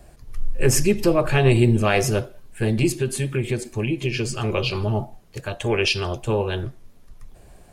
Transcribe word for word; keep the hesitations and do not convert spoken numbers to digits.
Es gibt aber keine Hinweise für ein diesbezügliches politisches Engagement der katholischen Autorin.